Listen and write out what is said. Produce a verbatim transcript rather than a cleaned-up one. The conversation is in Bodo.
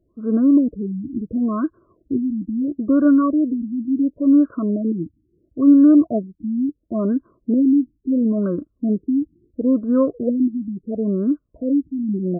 जिनै मायथाइयाव बिथाङा दोरोङारि लिरगिरिफोरनि सन्मानाव वुमेन अन मेनि स्किल मुङै मोनसे रेडिअ' वान हाबाफारिनि फारि खालामदोंमोन।